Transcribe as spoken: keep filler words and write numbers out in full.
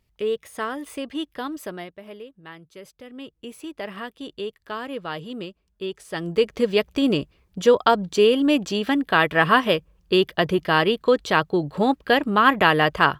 एक साल से भी कम समय पहले मैनचेस्टर में इसी तरह की एक कार्यवाही में एक संदिग्ध व्यक्ति ने, जो अब जेल में जीवन काट रहा है, एक अधिकारी को चाकू घोंपकर मार डाला था।